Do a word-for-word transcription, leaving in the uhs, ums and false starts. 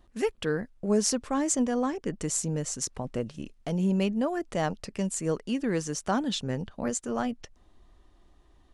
Victor was surprised and delighted to see Missus Pontellier, and he made no attempt to conceal either his astonishment or his delight.